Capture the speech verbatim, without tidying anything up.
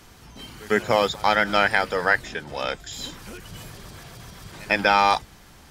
because I don't know how direction works. And uh,